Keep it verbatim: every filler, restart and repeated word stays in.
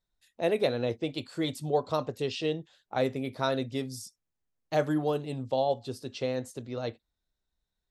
And again, and I think it creates more competition. I think it kind of gives everyone involved just a chance to be like,